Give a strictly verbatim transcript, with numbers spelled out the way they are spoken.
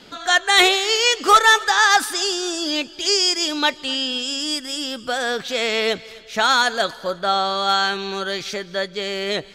कदहीं घुरंदासी teary मटीरी बख्शे शाल खुदा मुर्शिद जे